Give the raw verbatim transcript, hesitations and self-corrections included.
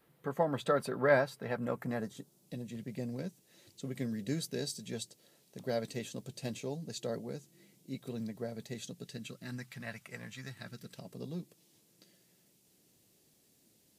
performer starts at rest. They have no kinetic energy to begin with. So we can reduce this to just the gravitational potential they start with, equaling the gravitational potential and the kinetic energy they have at the top of the loop.